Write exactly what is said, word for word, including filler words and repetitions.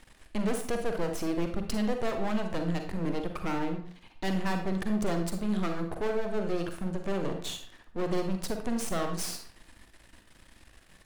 In this difficulty, they pretended that one of them had committed a crime and had been condemned to be hung a quarter of a league from the village, where they betook themselves